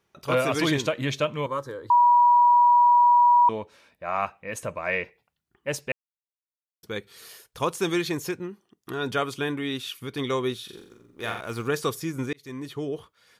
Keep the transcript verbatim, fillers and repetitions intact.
Trotzdem äh, achso, hier, sta- hier stand nur, warte, ich so, ja, er ist dabei. Er ist back. Trotzdem will ich ihn sitten. Äh, Jarvis Landry, ich würde den, glaube ich, ja, also Rest of Season sehe ich den nicht hoch.